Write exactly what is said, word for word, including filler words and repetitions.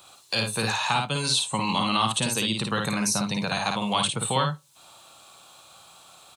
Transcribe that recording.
if it happens from on an off chance that YouTube recommends something that I haven't watched before,